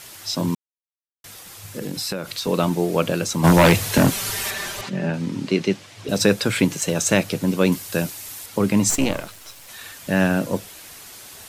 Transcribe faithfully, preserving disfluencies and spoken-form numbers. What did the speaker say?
som sökt sådan vård eller som har varit eh, det, det, alltså jag törs inte säga säkert, men det var inte organiserat. Eh, och